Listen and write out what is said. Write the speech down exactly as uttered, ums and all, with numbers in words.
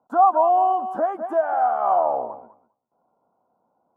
Double takedown!